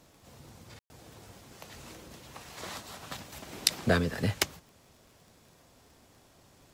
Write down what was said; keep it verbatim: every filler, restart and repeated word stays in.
ダメだね。